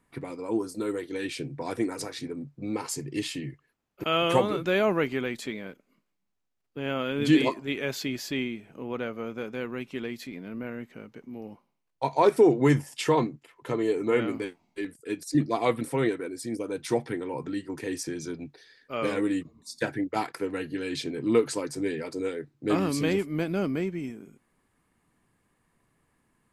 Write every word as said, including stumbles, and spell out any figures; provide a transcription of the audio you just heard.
about that. Oh, there's no regulation, but I think that's actually the massive issue. The uh, they are regulating it. They are the, you, the S E C or whatever. They're, they're regulating in America a bit more. I, I thought with Trump coming in at the moment, yeah. they, they've, it seems like I've been following it a bit. And it seems like they're dropping a lot of the legal cases and oh. they're really stepping back the regulation. It looks like to me. I don't know. Maybe, oh, maybe no, maybe.